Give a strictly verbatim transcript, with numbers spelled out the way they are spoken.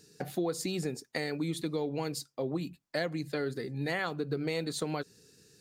four seasons, and we used to go once a week, every Thursday. Now the demand is so much.